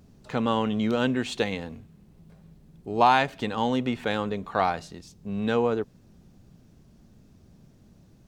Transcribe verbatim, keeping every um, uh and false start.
come on and you understand life can only be found in Christ. It's no other.